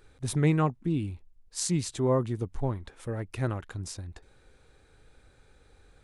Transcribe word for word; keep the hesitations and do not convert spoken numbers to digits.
This may not be. Cease to argue the point, for I cannot consent.